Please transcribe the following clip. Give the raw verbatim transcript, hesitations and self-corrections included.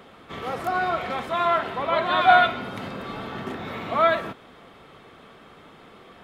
Cassard, Cassard, voilà, Kevin. Oui.